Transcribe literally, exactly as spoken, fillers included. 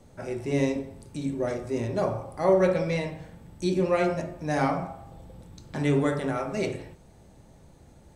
and then eat right then. No, I would recommend eating right now and then working out later.